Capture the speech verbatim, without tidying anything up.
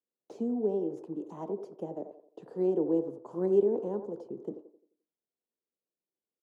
Two waves can be added together to create a wave of greater amplitude than